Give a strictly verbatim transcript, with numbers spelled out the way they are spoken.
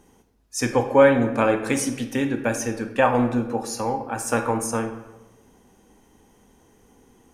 C'est pourquoi il nous paraît précipité de passer de quarante-deux pour cent à cinquante-cinq pour cent.